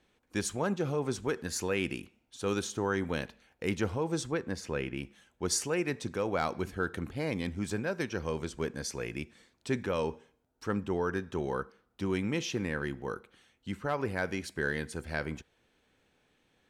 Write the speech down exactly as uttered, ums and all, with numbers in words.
This one Jehovah's Witness lady, so the story went, a Jehovah's Witness lady was slated to go out with her companion, who's another Jehovah's Witness lady, to go from door to door doing missionary work. You've probably had the experience of having